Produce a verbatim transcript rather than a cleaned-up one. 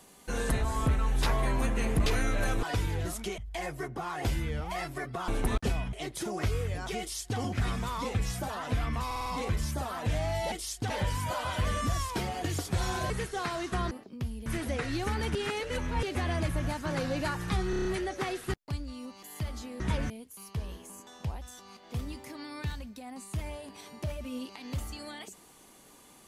Let's get everybody, everybody into it. Get stupid, get started, get started, get started. Let's get it started. This is all we found. This is it. You wanna give me play? You gotta listen carefully. We got M in the place. When you said you hated space, what? Then you come around again and say, baby, I miss you when I.